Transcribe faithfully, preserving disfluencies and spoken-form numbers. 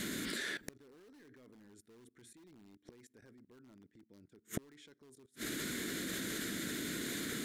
But the earlier governors, those preceding me, placed a heavy burden on the people and took forty shekels of